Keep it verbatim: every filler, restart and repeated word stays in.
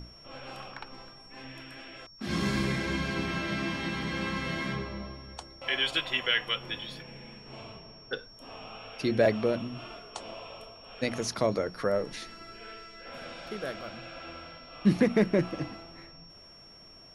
Hey, there's the teabag button. Did you see? Teabag button. I think that's called a crouch. Teabag button.